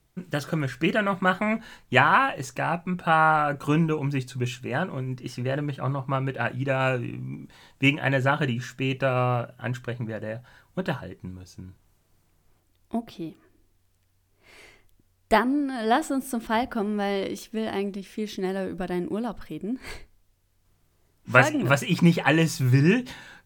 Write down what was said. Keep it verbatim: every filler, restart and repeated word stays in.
Das können wir später noch machen. Ja, es gab ein paar Gründe, um sich zu beschweren, und ich werde mich auch noch mal mit AIDA wegen einer Sache, die ich später ansprechen werde, unterhalten müssen. Okay. Dann lass uns zum Fall kommen, weil ich will eigentlich viel schneller über deinen Urlaub reden. Was, was ich nicht alles will?